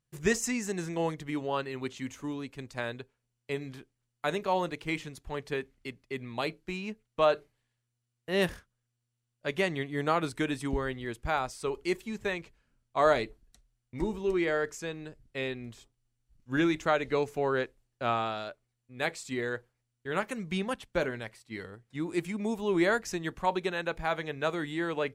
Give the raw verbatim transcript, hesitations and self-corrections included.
this season isn't going to be one in which you truly contend, and I think all indications point to it, it might be, but eh. Again, you're you're not as good as you were in years past. So if you think, all right, move Louis Eriksson and really try to go for it uh, next year, you're not going to be much better next year. You if you move Louis Eriksson, you're probably going to end up having another year like